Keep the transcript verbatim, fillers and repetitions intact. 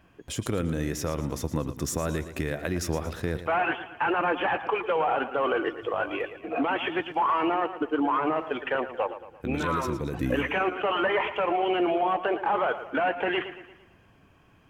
شكرا يسار، انبسطنا باتصالك. علي صباح الخير. فارس، أنا راجعت كل دوائر الدولة الإلكترونية، ما شفت معاناة مثل معاناة الكانسر. المجالس البلدية الكانسر لا يحترمون المواطن أبد، لا تلف